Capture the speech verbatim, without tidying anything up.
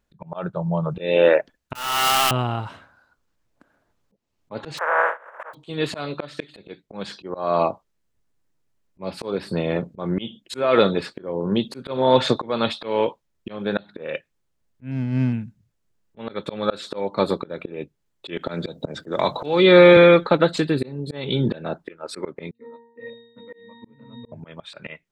とかもあると思うので、あ私、直近で参加してきた結婚式は、まあそうですね、まあみっつあるんですけど、みっつとも職場の人呼んでなくて、ー、うんうん。もうなんか友達と家族だけでっていう感じだったんですけど、あ、こういう形で全然いいんだなっていうのはすごい勉強になって、なんか今風だなと思いましたね。